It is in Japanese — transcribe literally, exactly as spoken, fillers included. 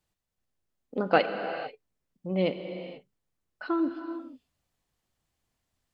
なんか、ね、関